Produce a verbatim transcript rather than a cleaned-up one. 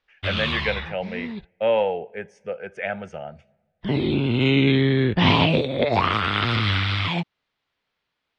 And then you're gonna tell me, oh, it's the it's Amazon.